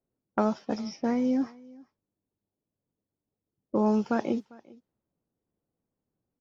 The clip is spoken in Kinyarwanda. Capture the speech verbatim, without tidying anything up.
Abafarisayo bumva ibyo